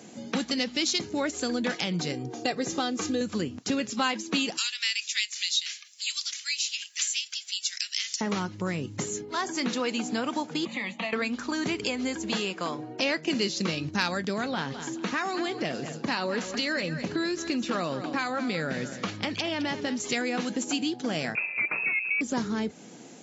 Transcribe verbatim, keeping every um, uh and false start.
With an efficient four-cylinder engine that responds smoothly to its five-speed automatic transmission, you will appreciate the safety feature of anti-lock brakes. Plus, enjoy these notable features that are included in this vehicle: air conditioning, power door locks, power windows, power steering, cruise control, power mirrors, and A M F M stereo with a C D player. Is a high